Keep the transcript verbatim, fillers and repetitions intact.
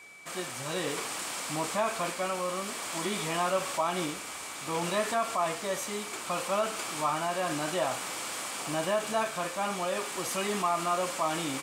झरे मोठ्या खडकांवरून उडी घेणारं पाणी, डोंगराच्या पायथ्याशी खळखळत वाहणाऱ्या नद्या, नद्यातल्या खडकांमुळे उसळी मारणारं पाणी,